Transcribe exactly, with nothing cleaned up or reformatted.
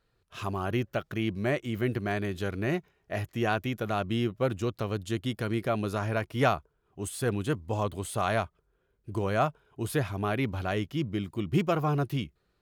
ہماری تقریب میں ایونٹ مینیجر نے احتیاطی تدابیر پر جو توجہ کی کمی کا مظاہرہ کیا اس سے مجھے بہت غصہ آیا۔ گویا اسے ہماری بھلائی کی بالکل بھی پرواہ نہ تھی۔